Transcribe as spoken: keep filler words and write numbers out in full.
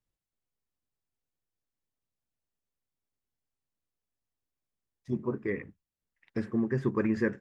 Sí, porque es como que súper incerto